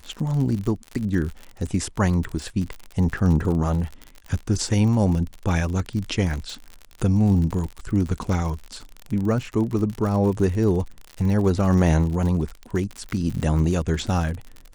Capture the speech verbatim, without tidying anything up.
strongly built figure as he sprang to his feet and turned to run. At the same moment, by a lucky chance, the moon broke through the clouds. We rushed over the brow of the hill, and there was our man running with great speed down the other side.